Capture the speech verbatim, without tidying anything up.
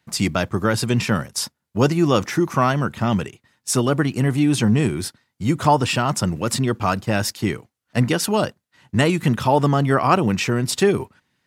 To you by Progressive Insurance. Whether you love true crime or comedy, celebrity interviews or news, you call the shots on what's in your podcast queue. And guess what? Now you can call them on your auto insurance too.